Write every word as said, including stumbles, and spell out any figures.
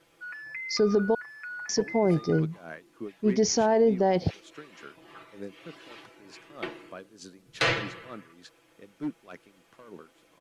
So the boy was disappointed. He decided that he stranger, and then took up his time by visiting Chinese laundries and bootblacking parlors.